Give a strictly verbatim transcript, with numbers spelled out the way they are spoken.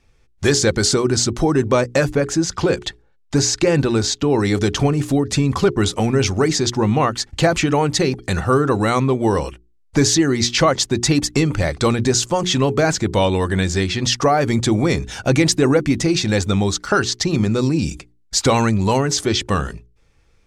This episode is supported by F X's Clipped, the scandalous story of the twenty fourteen Clippers owner's racist remarks captured on tape and heard around the world. The series charts the tape's impact on a dysfunctional basketball organization striving to win against their reputation as the most cursed team in the league. Starring Lawrence Fishburne.